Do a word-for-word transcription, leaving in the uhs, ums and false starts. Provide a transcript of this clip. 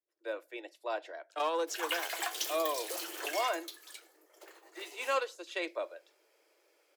the Phoenix flytrap. Oh, let's hear that. Oh, for one, did you notice the shape of it?